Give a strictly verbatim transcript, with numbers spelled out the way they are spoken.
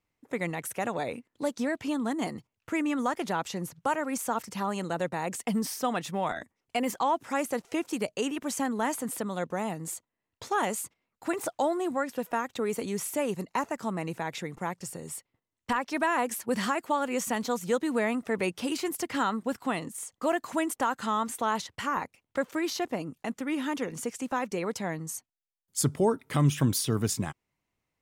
for your next getaway, like European linen, premium luggage options, buttery soft Italian leather bags, and so much more. And is all priced at fifty to eighty percent less than similar brands. Plus, Quince only works with factories that use safe and ethical manufacturing practices. Pack your bags with high-quality essentials you'll be wearing for vacations to come with Quince. Go to quince.com slash pack for free shipping and three sixty-five day returns. Support comes from ServiceNow.